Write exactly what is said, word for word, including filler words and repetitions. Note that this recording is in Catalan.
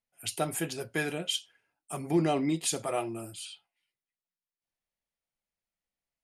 Estan fets de pedres amb una al mig separant-les.